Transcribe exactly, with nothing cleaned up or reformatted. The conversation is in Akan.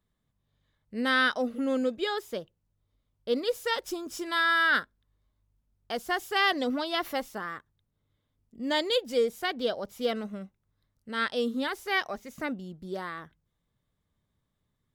Na ohunuu no bio sɛ, ɛni sɛ kyinkyin a ɛsɛ sɛ ne ho yɛ fɛ saa. N'ani gye sɛdeɛ ɔteɛ no ho, na ɛnhia sɛ ɔsesa biribiara.